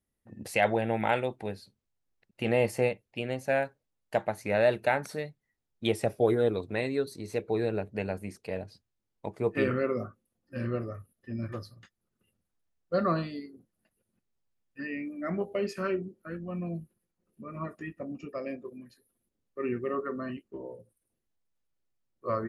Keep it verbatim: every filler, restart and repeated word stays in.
sea bueno o malo, pues tiene ese, tiene esa capacidad de alcance y ese apoyo de los medios y ese apoyo de las, de las disqueras. ¿O qué Es opinas? verdad, es verdad, tienes razón. Bueno, y en ambos países hay, hay buenos, buenos artistas, mucho talento, como dices. Pero yo creo que México todavía